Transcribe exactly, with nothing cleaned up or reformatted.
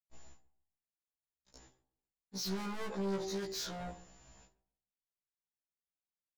Звонок мертвецу.